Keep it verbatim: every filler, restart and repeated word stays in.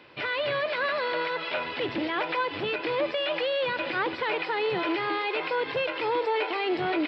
पिछला पथे चलते गিয়া আছাড় খাইও না রে পথে কোমর ভাঙো